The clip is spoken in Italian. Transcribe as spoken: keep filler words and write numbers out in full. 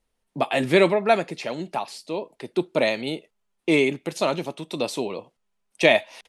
Ma il vero problema è che c'è un tasto che tu premi e il personaggio fa tutto da solo. Cioè,